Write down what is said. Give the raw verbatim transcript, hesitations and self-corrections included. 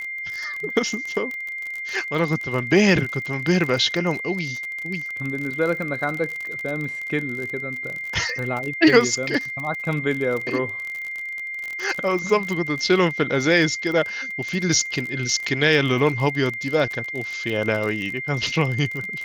بالظبط. وانا كنت بنبهر كنت بنبهر باشكالهم قوي قوي. كان بالنسبه لك انك عندك فاهم سكيل كده، انت لعيب ايوه بلي فاهم، سك- انت معاك كام بلي يا برو؟ آه، بالظبط. كنت تشيلهم في الازايز كده. وفي السكن السكنايه اللي لونها ابيض دي بقى كانت اوف يا لهوي، دي كانت رهيبه.